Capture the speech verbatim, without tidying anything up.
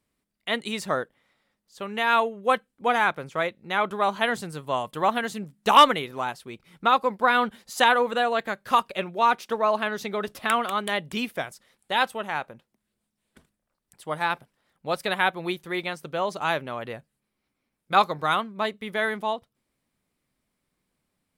And he's hurt. So now what what happens, right? Now Darrell Henderson's involved. Darrell Henderson dominated last week. Malcolm Brown sat over there like a cuck and watched Darrell Henderson go to town on that defense. That's what happened. That's what happened. What's going to happen week three against the Bills? I have no idea. Malcolm Brown might be very involved.